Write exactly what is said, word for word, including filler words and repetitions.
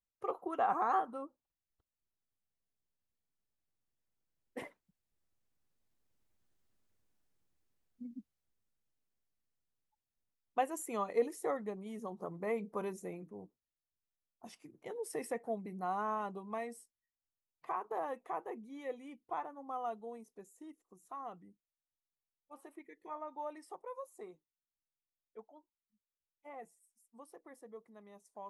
procurado. Mas assim, ó, eles se organizam também, por exemplo, acho que eu não sei se é combinado, mas cada, cada guia ali para numa lagoa em específico, sabe? Você fica com a lagoa ali só para você. Eu, con- é, s- você percebeu que nas minhas fotos